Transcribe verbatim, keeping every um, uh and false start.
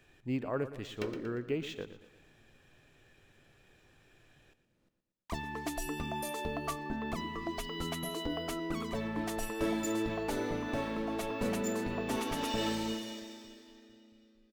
need artificial irrigation.